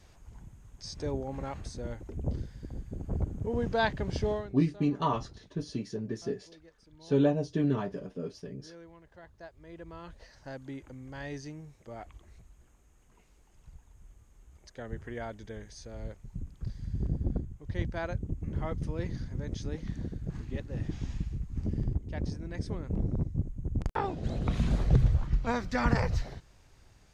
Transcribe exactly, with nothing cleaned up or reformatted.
It's still warming up, so we'll be back, I'm sure. We've been asked to cease and desist, so let us do neither of those things. I really want to crack that meter mark. That'd be amazing, but it's going to be pretty hard to do. So we'll keep at it, and hopefully, eventually, we'll get there. Catch us in the next one. Oh, I've done it!